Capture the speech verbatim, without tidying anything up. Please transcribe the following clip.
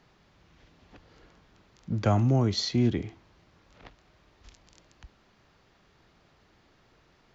домой сири